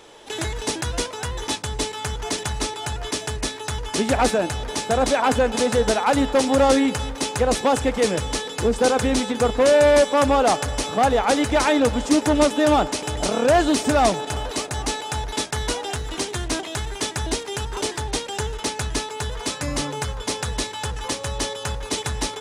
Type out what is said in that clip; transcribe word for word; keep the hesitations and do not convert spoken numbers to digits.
بيجي حسن طرفي حسن بيجي در علي الطنبوراوي كرس باسكا كامل وطرفي بيجي البرطوقة مالا خالي علي كعينه بشوكم مصدمان رزو السلام